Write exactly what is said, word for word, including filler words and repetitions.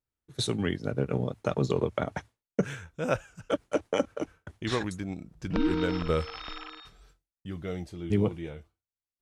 for some reason. I don't know what that was all about. He probably didn't didn't remember you're going to lose he audio.